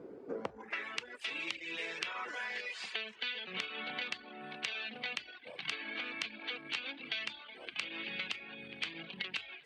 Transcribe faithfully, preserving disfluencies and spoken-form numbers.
Feeling alright.